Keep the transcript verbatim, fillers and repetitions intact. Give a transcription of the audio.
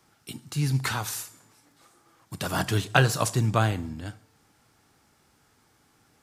In diesem Kaff. Und da war natürlich alles auf den Beinen, ne?